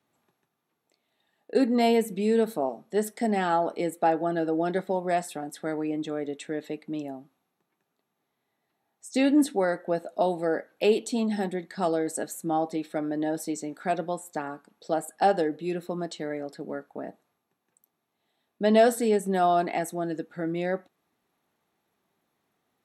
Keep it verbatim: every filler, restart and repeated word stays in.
Udine is beautiful. This canal is by one of the wonderful restaurants where we enjoyed a terrific meal. Students work with over eighteen hundred colors of Smalti from Manosi's incredible stock, plus other beautiful material to work with. Manosi is known as one of the premier